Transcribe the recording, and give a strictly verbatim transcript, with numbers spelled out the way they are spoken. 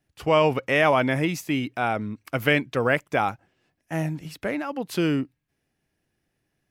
twelve hour. Now, he's the um, event director, and he's been able to